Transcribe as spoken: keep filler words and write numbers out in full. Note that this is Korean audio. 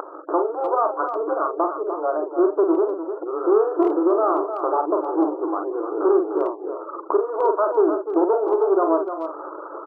정부가 바뀌든 안 바뀌든 간에 대표들은 계속 누구나 나쁜 부분이 좀 많이 들어요. 그렇죠. 그리고 사실 노동소득이라고 하면